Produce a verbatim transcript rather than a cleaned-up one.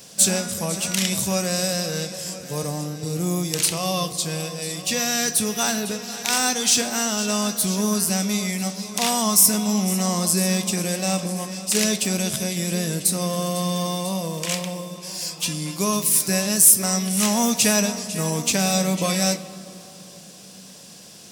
چه خاک میخوره قرآن روی تاقچه ای که تو قلب عرش اعلا تو زمین و آسمونا ذکر لبها ذکر خیر تو. کی گفته اسمم نوکر نوکر باید